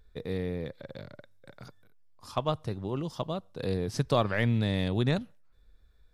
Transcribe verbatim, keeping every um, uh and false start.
خبط هيك بيقولوا خبط ستة وأربعين وينر